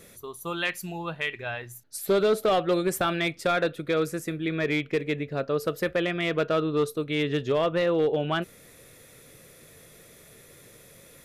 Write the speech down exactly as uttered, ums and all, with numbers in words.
So, so let's move ahead guys. So दोस्तों आप लोगों के सामने एक चार्ट आ चुका है, उसे सिंपली मैं रीड करके दिखाता हूँ। सबसे पहले मैं ये बता दूं दोस्तों कि ये जो जॉब है वो ओमान